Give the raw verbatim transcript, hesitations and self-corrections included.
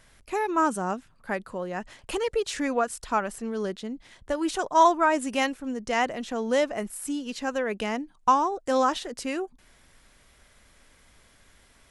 "Karamazov," cried Kolya, "can it be true what's taught us in religion, that we shall all rise again from the dead and shall live and see each other again? All? Ilasha too?"